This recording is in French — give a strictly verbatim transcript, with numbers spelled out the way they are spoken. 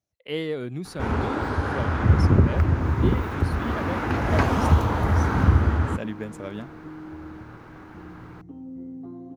Et heu, nous sommes deux aujourd'hui dans ce club et je suis avec Baptiste. Salut Ben, ça va bien?